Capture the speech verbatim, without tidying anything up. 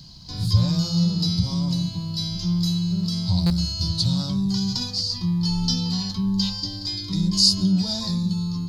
fell upon hard times. It's the way